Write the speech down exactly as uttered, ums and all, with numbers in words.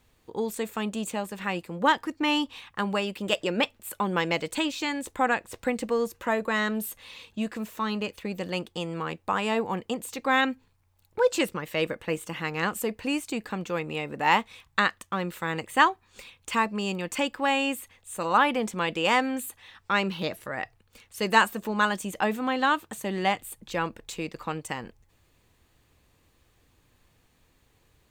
Also find details of how you can work with me and where you can get your mitts on my meditations, products, printables, programs. You can find it through the link in my bio on Instagram, which is my favourite place to hang out. So please do come join me over there at I'm Fran Excel. Tag me in your takeaways, slide into my D Ms. I'm here for it. So that's the formalities over, my love. So let's jump to the content.